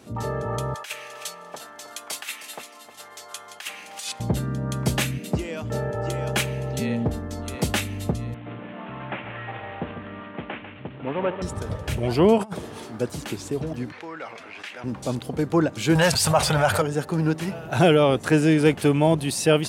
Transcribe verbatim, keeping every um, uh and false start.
Yeah, yeah, yeah, yeah, yeah. Bonjour Baptiste. Bonjour. Baptiste Serron du pôle, j'espère ne pas me tromper, pôle jeunesse Saint-Marcel-Mercurizière communauté. Alors très exactement du service